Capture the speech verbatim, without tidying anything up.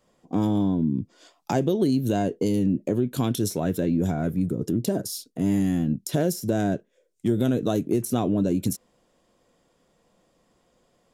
Um, I believe that in every conscious life that you have, you go through tests, and tests that you're gonna like. It's not one that you can